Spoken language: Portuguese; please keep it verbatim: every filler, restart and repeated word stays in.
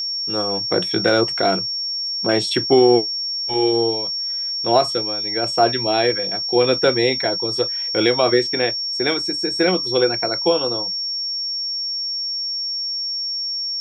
Não, o pai do filho dela é outro cara. Mas, tipo, o... nossa, mano, engraçado demais, velho. A Kona também, cara. Eu lembro uma vez que, né? Você lembra, você, você lembra dos rolês na casa da Kona ou não?